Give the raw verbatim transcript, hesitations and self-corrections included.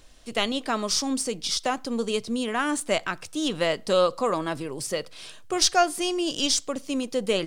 Titanic ka më shumë se shtatëmbëdhjetë mijë raste aktive të koronavirusit. Për shkallëzimi i shpërthimit të del